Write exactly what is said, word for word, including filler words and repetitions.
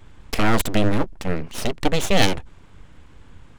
cows to be milked and sheep to be fed.